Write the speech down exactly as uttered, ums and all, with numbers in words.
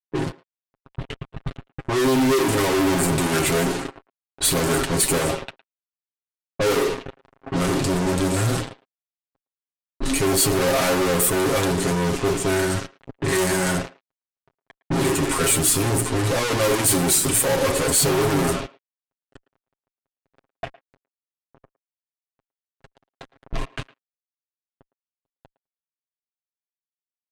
What are we gonna get? No, we're going for dinners, right? So let's go. Alright. Right, did we do that? Okay, so the I will for oh, okay, we'll put there. Yeah. Make compression seal, of course. Oh no, these are just default. Okay, so we're gonna